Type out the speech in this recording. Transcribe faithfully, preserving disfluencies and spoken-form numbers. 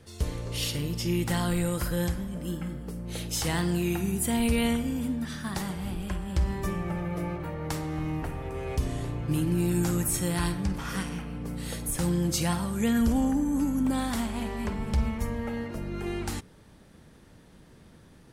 谁知道又和你相遇在人海，命运如此安排，总叫人无奈。